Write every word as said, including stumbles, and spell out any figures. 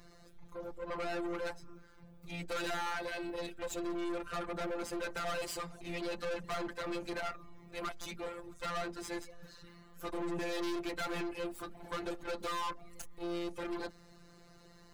como por nombrar algunas. Y toda la, la, la explosión de New York Hardcore también nos encantaba eso, y venía todo el punk también, que era de más chico, nos gustaba. Entonces fue como un devenir que también fue cuando explotó y terminó